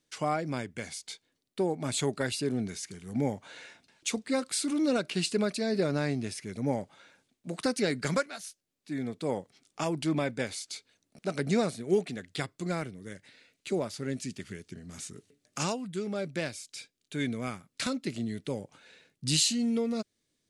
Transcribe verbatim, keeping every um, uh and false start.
try my best と、まあ、紹介しているんですけれども、直訳するなら決して間違いではないんですけれども、僕たちが頑張りますっていうのと I'll do my best、 なんかニュアンスに大きなギャップがあるので、今日はそれについて触れてみます。 I'll do my best というのは端的に言うと、自信のな